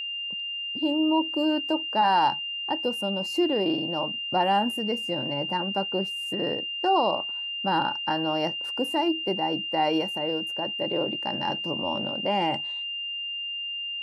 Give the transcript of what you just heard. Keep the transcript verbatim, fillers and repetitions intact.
品目とか、あとその種類のバランスですよね。タンパク質と、まあ、あのや副菜って大体野菜を使った料理かなと思うので、